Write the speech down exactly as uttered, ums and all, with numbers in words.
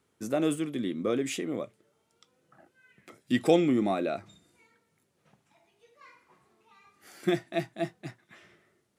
Sizden özür dileyim. Böyle bir şey mi var? İkon muyum hala?